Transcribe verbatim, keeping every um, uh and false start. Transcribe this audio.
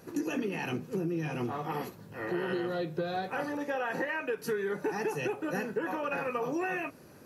Let me at him. Let me at him. Uh, we'll be right back. I really gotta hand it to you. That's it. That, You're going out on a limb.